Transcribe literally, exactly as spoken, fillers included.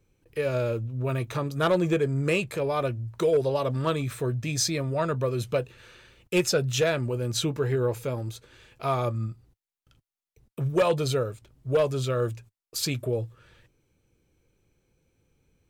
uh, when it comes, not only did it make a lot of gold, a lot of money for D C and Warner Brothers, but it's a gem within superhero films. Um, well-deserved, well-deserved sequel.